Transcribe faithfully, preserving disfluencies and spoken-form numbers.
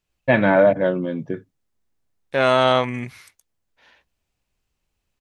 A nada realmente. Am,